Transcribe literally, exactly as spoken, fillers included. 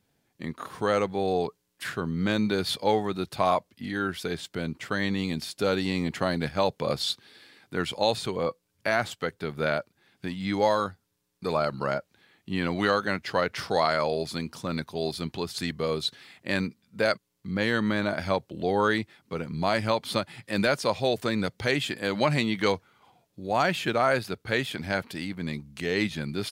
incredible, tremendous, over-the-top years they spend training and studying and trying to help us, there's also an aspect of that that you are the lab rat. You know, we are going to try trials and clinicals and placebos, and that may or may not help Lori, but it might help some. And that's a whole thing. The patient, on one hand, you go, why should I as the patient have to even engage in this